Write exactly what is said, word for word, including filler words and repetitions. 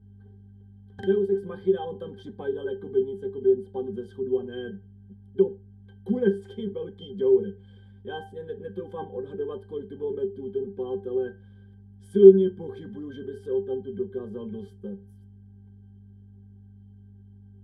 Deus Ex Machina, on tam připadal, jako by nic, jako by jen spadl ze schodu a ne do kurevský velký děury. Já si ne, netoufám odhadovat, kolik to bylo metrů ten pád, ale silně pochybuju, že by se odtamtud dokázal dostat.